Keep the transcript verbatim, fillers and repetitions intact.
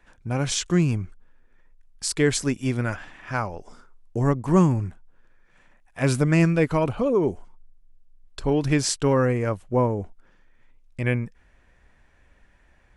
not a scream, scarcely even a howl or a groan, as the man they called Ho told his story of woe in an